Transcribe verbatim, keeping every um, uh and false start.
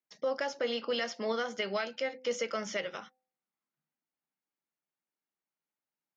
Pocas películas mudas de Walker que se conserva.